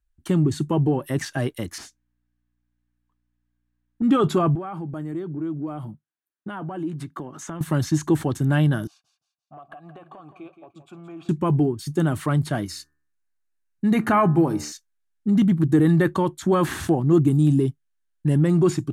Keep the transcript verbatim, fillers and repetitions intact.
kemgbe Super Bowl X I X. Ndị otu abụọ ahụ banyere egwuregwu ahụ na-agbalị ijikọ San Francisco forty-niners maka ndekọ nke ọtụtụ mmeri Super Bowl site na franchise. Ndị Cowboys, ndị bipụtara ndekọ twelve four n'oge niile, na-eme ngosipụta